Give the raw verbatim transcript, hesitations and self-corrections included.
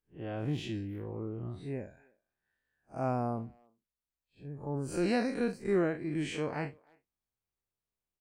Yeah, I think she's a year older. Yeah. Um. So yeah, I think it was, it was a good show. I